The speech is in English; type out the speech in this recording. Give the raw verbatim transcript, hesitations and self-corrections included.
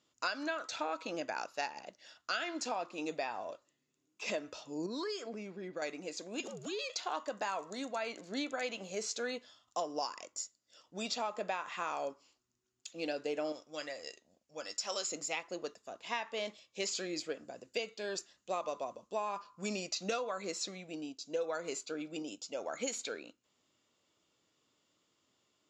I'm not talking about that. I'm talking about completely rewriting history. We, we talk about rewrite, rewriting history a lot. We talk about how, you know, they don't want to want to tell us exactly what the fuck happened. History is written by the victors, blah, blah, blah, blah, blah. We need to know our history. We need to know our history. We need to know our history.